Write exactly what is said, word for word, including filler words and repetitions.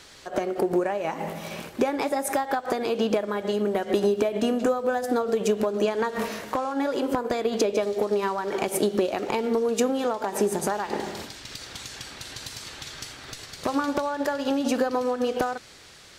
Kabupaten Kuburaya, dan S S K Kapten Edi Darmadi mendampingi Dadim dua belas nol tujuh Pontianak Kolonel Infanteri Jajang Kurniawan S I P M M mengunjungi lokasi sasaran. Pemantauan kali ini juga memonitor